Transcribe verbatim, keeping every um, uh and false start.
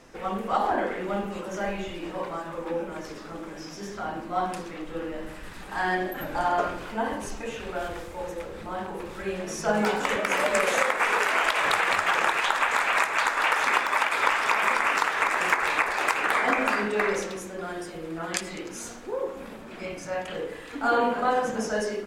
Wonderful. I find it really wonderful because I usually help Michael organise his conferences. This time, Michael's been doing it. And um, can I have a special round of applause for Michael for bringing so much experience? I've been doing it since the nineteen nineties. Exactly. Um, Michael's an associate